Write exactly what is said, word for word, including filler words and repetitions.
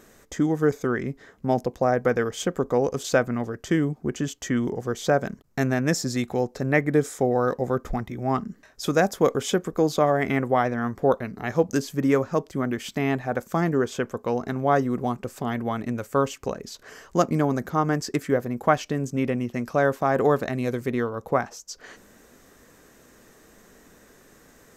two over three, multiplied by the reciprocal of seven over two, which is two over seven. And then this is equal to negative four over twenty-one. So that's what reciprocals are and why they're important. I hope this video helped you understand how to find a reciprocal and why you would want to find one in the first place. Let me know in the comments if you have any questions, need anything clarified, or have any other video requests.